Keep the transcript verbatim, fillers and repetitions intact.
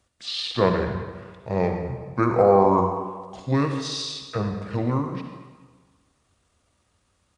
stunning. Um, there are cliffs and pillars